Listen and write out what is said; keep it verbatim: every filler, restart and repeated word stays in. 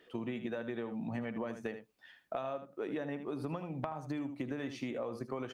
توري کې دا ډېر مهم اډوایس دی یعنی زمونږ بحث ډېر کېدلی شي او زه کولی